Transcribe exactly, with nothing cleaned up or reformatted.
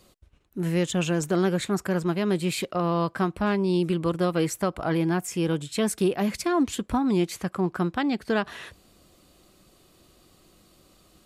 W Wieczorze z Dolnego Śląska rozmawiamy dziś o kampanii billboardowej Stop Alienacji Rodzicielskiej, a ja chciałam przypomnieć taką kampanię, która